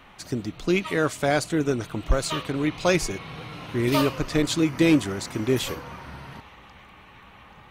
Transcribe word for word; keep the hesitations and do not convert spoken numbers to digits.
This can deplete air faster than the compressor can replace it, creating a potentially dangerous condition.